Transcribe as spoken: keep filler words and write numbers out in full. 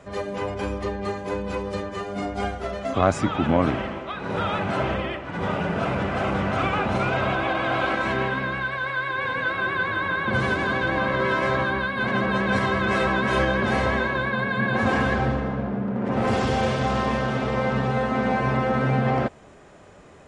Klasiku, molim.